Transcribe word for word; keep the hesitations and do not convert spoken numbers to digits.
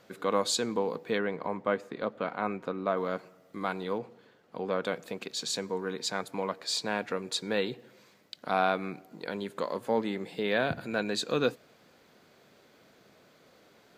We've got our symbol appearing on both the upper and the lower manual, although I don't think it's a cymbal really, it sounds more like a snare drum to me. Um, and you've got a volume here, and then there's other